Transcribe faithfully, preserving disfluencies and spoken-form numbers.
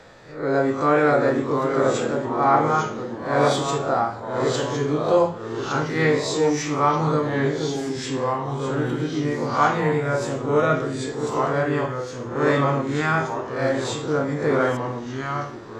La vittoria la dedico tutta alla città di Parma e alla società che ci ha creduto, anche se uscivamo da un momento difficile. Saluto tutti i miei compagni e ringrazio ancora perché se questo premio non è in mano mia è sicuramente grazie.